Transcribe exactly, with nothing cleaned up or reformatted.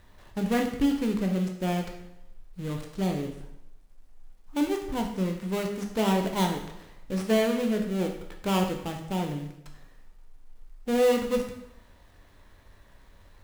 and when speaking to him said, "Your slave." When this passage was to died out, as though he had walked guarded by silence, Ward was